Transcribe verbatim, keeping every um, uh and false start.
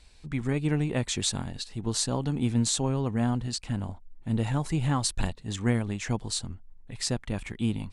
be regularly exercised. He will seldom even soil around his kennel, and a healthy house pet is rarely troublesome, except after eating.